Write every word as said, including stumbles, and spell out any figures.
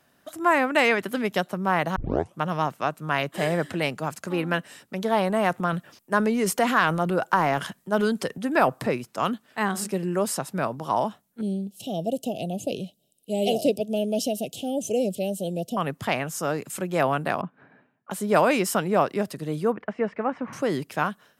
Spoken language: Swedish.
Med om det. Jag vet inte hur mycket jag tar med det här. Man har varit med i tv på länk och haft covid. Men, men grejen är att man, nej men just det här när du är, när du inte, du mår pyton. Ja. Så ska du låtsas må bra. Mm. Fan vad det tar energi. Ja, ja. Eller typ att man, man känner så här, kanske det är influensa men jag tar en Ipren så får det gå ändå. Alltså jag är ju sån, jag, jag tycker det är jobbigt. Alltså jag ska vara så sjuk va.